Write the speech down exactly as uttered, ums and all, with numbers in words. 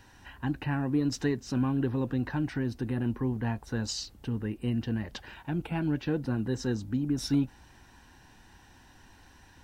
and Caribbean states among developing countries to get improved access to the internet. I'm Ken Richards, and this is B B C